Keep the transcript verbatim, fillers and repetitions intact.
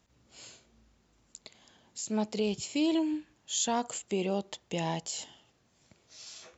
смотреть фильм шаг вперед пять